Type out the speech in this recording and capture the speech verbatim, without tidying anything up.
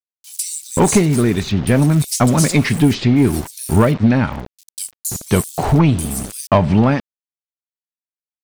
Okay, ladies and gentlemen, I want to introduce to you, right now, the Queen of Latin.